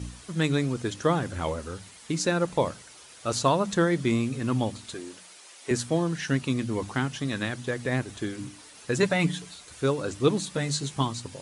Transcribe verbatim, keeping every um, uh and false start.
Of mingling with his tribe, however, he sat apart, a solitary being in a multitude, his form shrinking into a crouching and abject attitude, as if anxious to fill as little space as possible.